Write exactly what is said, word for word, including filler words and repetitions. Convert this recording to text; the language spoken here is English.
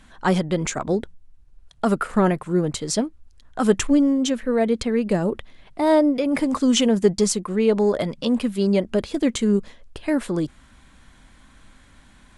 I had been troubled of a chronic rheumatism, of a twinge of hereditary gout, and in conclusion of the disagreeable and inconvenient but hitherto carefully